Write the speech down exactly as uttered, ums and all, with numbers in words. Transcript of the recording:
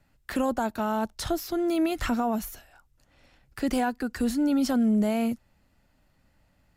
그러다가 첫 손님이 다가왔어요. 그 대학교 교수님이셨는데